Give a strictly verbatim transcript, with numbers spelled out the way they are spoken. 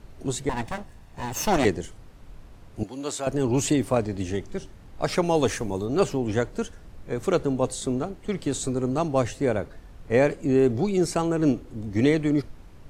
olması gereken Suriye'dir. Bunda zaten Rusya ifade edecektir. Aşamalı aşamalı nasıl olacaktır? Fırat'ın batısından, Türkiye sınırından başlayarak eğer bu insanların güneye dönüş